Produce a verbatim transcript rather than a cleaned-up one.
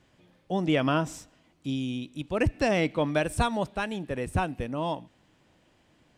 Un día más, y, y por este conversamos tan interesante, ¿no?